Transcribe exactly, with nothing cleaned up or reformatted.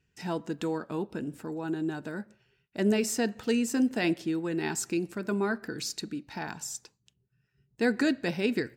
held the door open for one another, and they said please and thank you when asking for the markers to be passed. Their good behavior